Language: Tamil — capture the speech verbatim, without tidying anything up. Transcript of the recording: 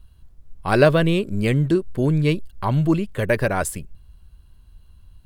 அலவனே ஞெண்டு பூஞை அம்புலி கடகராசி